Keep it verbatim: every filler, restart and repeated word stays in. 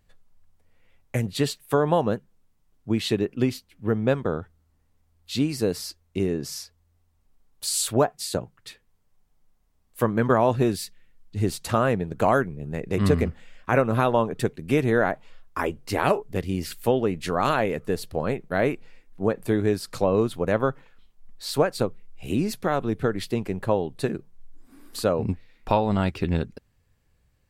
And just for a moment, we should at least remember Jesus is sweat-soaked. From, remember all his his time in the garden, and they, they mm. took him. I don't know how long it took to get here. I, I doubt that he's fully dry at this point, right? Went through his clothes, whatever. Sweat-soaked. He's probably pretty stinking cold, too. So Paul and I can